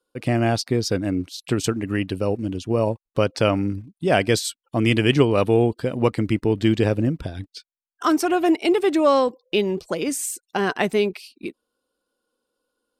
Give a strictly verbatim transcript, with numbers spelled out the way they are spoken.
Kananaskis and, and to a certain degree development as well. But um, yeah, I guess on the individual level, what can people do to have an impact? On sort of an individual in place, uh, I think